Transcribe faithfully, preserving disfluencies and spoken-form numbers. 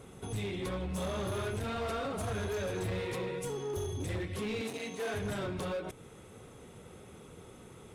जियो मन हरले निर्खी जन्म